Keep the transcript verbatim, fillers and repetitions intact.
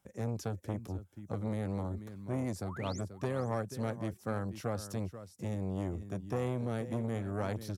into people of Myanmar. Please, O God, that their hearts might be firm, trusting in you, that they might be made righteous